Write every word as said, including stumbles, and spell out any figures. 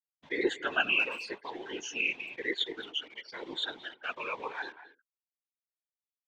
De esta manera se favorece el ingreso de los egresados al mercado laboral.